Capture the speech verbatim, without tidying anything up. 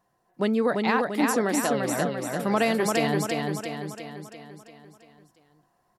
When you were when at you were Consumer Cellular, from what I understand,